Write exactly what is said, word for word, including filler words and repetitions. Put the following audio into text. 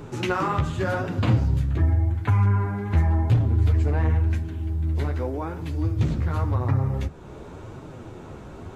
Nauseous, such an ass like a wild loose come on.